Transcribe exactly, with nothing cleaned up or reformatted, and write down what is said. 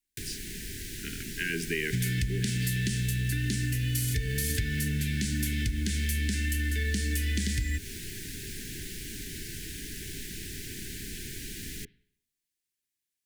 um, as they are.